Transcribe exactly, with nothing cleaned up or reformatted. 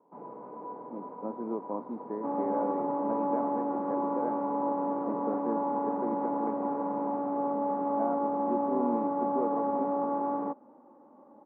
No sé si lo conociste, que era de una guitarra eléctrica, literal. Entonces, esta guitarra eléctrica, ah, yo tuve mi equipo de rocksmith